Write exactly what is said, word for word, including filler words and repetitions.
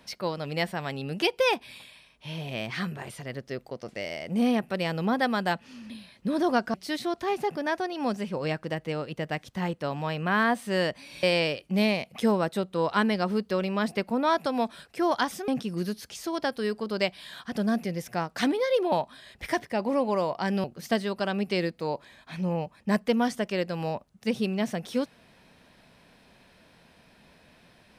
志向の皆様に向けて、えー、販売されるということでね、やっぱりあのまだまだ喉が熱中症対策などにもぜひお役立てをいただきたいと思います。えー、ね、今日はちょっと雨が降っておりまして、この後も今日明日天気ぐずつきそうだということで、あとなんていうんですか、雷もピカピカゴロゴロあのスタジオから見ているとあの鳴ってましたけれども、ぜひ皆さん気を